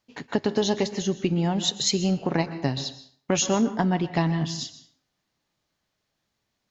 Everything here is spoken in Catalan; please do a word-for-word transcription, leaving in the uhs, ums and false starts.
que totes aquestes opinions siguin correctes, però són americanes.